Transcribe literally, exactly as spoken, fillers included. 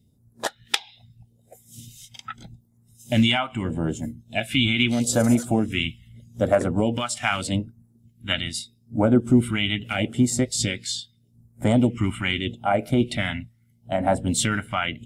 And the outdoor version, F E eighty-one seventy-four V, that has a robust housing that is weatherproof rated I P six six, vandal proof rated I K ten, and has been certified